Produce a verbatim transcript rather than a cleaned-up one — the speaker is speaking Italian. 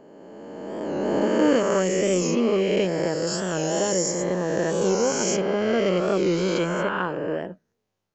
Simile al sistema operativo a seconda delle proprie esigenze hardware.